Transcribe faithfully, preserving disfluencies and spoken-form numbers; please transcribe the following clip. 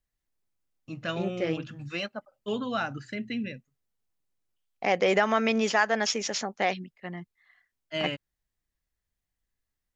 Então, tipo, Entendo. venta pra todo lado, sempre tem vento. É, daí dá uma amenizada na sensação térmica, né? É,